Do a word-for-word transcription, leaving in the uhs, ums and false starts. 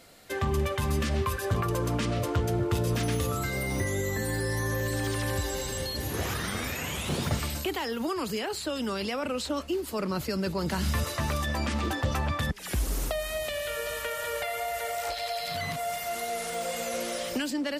¿Qué tal? Buenos días, soy Noelia Barroso, información de Cuenca. Nos interesa